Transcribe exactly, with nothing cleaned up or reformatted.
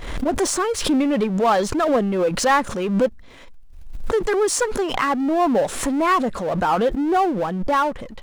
What the science community was, no one knew exactly, but that there was something abnormal, fanatical about it, no one doubted.